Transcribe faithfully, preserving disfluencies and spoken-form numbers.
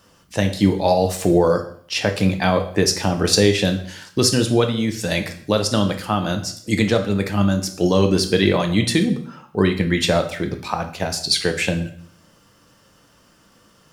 Thank you all for checking out this conversation. Listeners, what do you think? Let us know in the comments. You can jump into the comments below this video on YouTube, or you can reach out through the podcast description.